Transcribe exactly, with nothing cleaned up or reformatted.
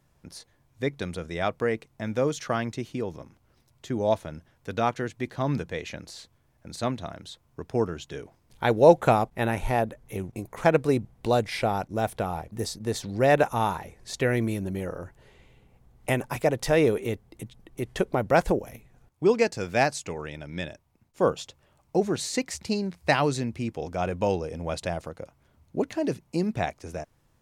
victims of the outbreak, and those trying to heal them. Too often, the doctors become the patients, and sometimes reporters do. I woke up and I had an incredibly bloodshot left eye, this this red eye staring me in the mirror. And I got to tell you, it, it it took my breath away. We'll get to that story in a minute. First, over sixteen thousand people got Ebola in West Africa. What kind of impact is that?